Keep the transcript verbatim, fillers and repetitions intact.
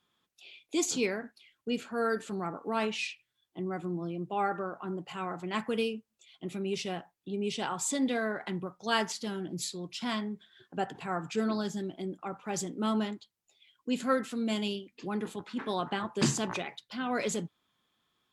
This year, we've heard from Robert Reich and Reverend William Barber on the power of inequity, and from Yamisha, Yamisha Alcindor and Brooke Gladstone and Sewell Chen about the power of journalism in our present moment. We've heard from many wonderful people about this subject. Power is a